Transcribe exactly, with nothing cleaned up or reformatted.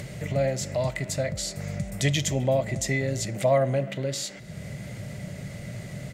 players, architects, digital marketeers, environmentalists.